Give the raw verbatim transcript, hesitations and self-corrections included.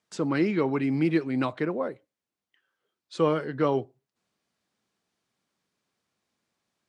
So my ego would immediately knock it away. So I go,